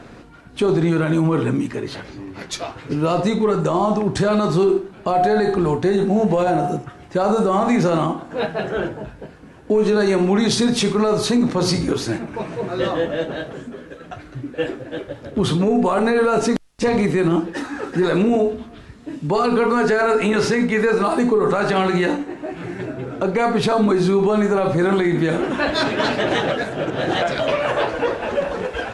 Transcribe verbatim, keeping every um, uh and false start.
चौधरी होरां ने उम्र लम्मी करी छड़ी। अच्छा राती को दांत उठया ना तो आटे वाले कलोटे च मुंह पाया ना क्या तो दांत ही सा ना वो जरा ये मुड़ी सिर छिकड़ा सिंह फंसी गई उसने उस मुंह बाढ़ने वाला सिंह की थे ना जरा मुंह बाहर कटना चाह रहा इं सिंह की थे नाली को लोटा चांड गया अग्गा पिछा मजूबा की तरह फिरन लगी पिया।